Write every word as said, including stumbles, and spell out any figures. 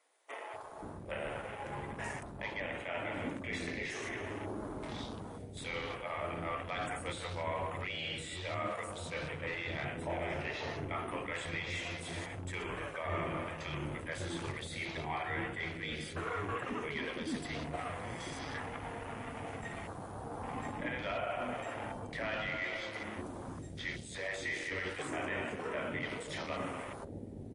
Uh, again, kind of basic issue. So um, I would like to first of all greet uh, Professor Debay and uh, congratulations to um, to professors who received honorary degrees for university. And uh,